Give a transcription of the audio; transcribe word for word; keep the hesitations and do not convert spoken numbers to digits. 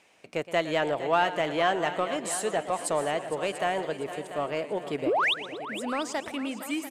que Taliane Roy, Taliane, la Corée du Sud apporte son aide pour éteindre des feux de forêt au Québec. Dimanche après-midi,